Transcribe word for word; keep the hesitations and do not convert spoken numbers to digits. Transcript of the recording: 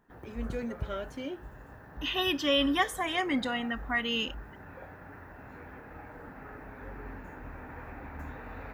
Are you enjoying the party? Hey Jane, yes I am enjoying the party.